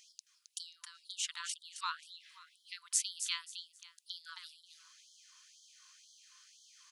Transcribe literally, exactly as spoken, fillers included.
Though he should ask you why, you would say yes, he loves you.